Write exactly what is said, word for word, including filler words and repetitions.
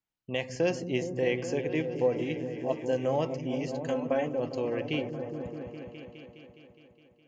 Nexus is the executive body of the North East Combined Authority.